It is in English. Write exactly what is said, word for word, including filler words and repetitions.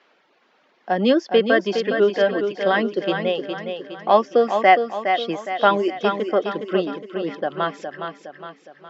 A newspaper distributor who declined to be named also said she's found it difficult to breathe with the mask.